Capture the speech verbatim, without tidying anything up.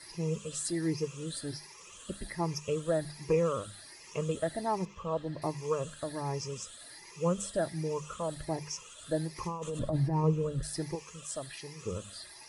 in a series of uses, it becomes a rent bearer, and the economic problem of rent arises, one step more complex than the problem of valuing simple consumption goods.